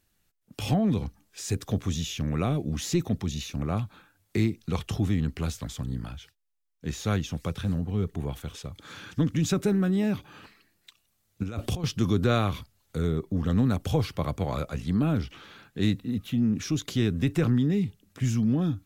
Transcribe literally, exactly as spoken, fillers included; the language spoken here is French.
prendre cette composition-là ou ces compositions-là et leur trouver une place dans son image. Et ça, ils ne sont pas très nombreux à pouvoir faire ça. Donc, d'une certaine manière, l'approche de Godard, euh, ou la non-approche par rapport à, à l'image, est, est une chose qui est déterminée, plus ou moins,